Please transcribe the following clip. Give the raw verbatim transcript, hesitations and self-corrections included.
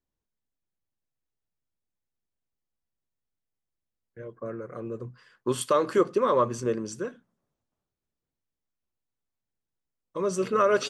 Yaparlar, anladım. Rus tankı yok değil mi ama bizim elimizde? Ama zırhlı araç